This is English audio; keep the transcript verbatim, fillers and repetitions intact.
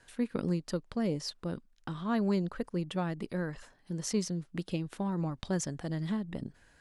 frequently took place, but a high wind quickly dried the earth, and the season became far more pleasant than it had been.